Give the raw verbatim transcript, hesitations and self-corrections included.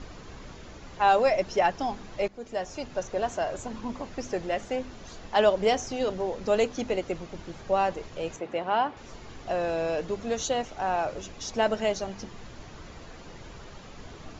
Ah ouais, et puis attends, écoute la suite parce que là, ça, ça va encore plus te glacer. Alors, bien sûr, bon, dans l'équipe, elle était beaucoup plus froide, et etc. Euh, donc, le chef a, je je l'abrège un petit